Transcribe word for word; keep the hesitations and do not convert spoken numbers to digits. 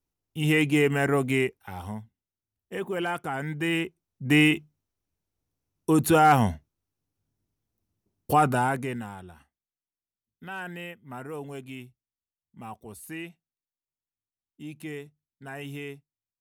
ihe ga-emerụ gị ahụ. Ekwela ka ndị dị otu ahụ kwadaa gị n'ala. Naanị mara onwe gị ma kwụsị ike na ihe